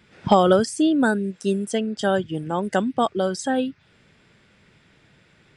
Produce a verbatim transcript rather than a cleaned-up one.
何老師問現正在元朗錦壆路西